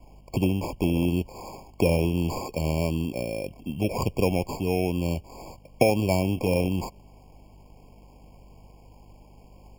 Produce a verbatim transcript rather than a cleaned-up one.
Gewinnspiele, Games, ähm, äh, Wochenpromotionen, Online-Games.